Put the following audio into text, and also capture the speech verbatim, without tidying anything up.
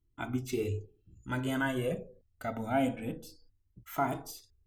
abicel ma gin aye carbohydrate, fat